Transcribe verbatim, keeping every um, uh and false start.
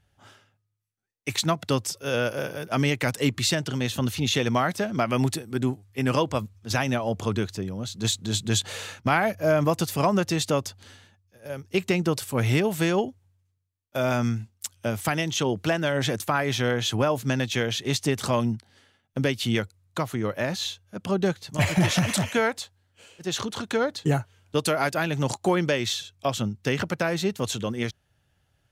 Ik snap dat uh, Amerika het epicentrum is van de financiële markten. Maar we moeten, bedoel, in Europa zijn er al producten, jongens. Dus, dus, dus, maar uh, wat het verandert is dat... Uh, ik denk dat voor heel veel um, uh, financial planners, advisors, wealth managers... is dit gewoon een beetje je cover your ass product. Want het is goedgekeurd. Het is goedgekeurd. Ja. Dat er uiteindelijk nog Coinbase als een tegenpartij zit. Wat ze dan eerst...